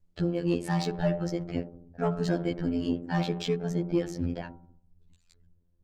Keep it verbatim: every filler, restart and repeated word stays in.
동력이 사십팔 퍼센트, 트럼프 전 대통령이 사십칠 퍼센트였습니다.